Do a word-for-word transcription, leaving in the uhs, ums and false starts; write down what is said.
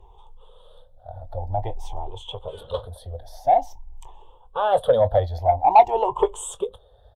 Uh, gold nuggets. Right, let's check out this book and see what it says. Ah, it's twenty-one pages long. I might do a little quick skip